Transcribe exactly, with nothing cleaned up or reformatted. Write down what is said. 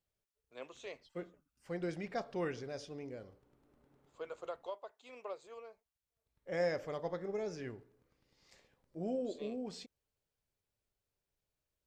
Lembro sim. Foi, foi em dois mil e quatorze, né, se não me engano. Foi na, foi na Copa aqui no Brasil, né? É, foi na Copa aqui no Brasil. O, Sim. o